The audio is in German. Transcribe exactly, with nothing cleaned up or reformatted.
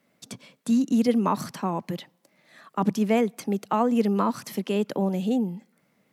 die ihrer Machthaber. Aber die Welt mit all ihrer Macht vergeht ohnehin.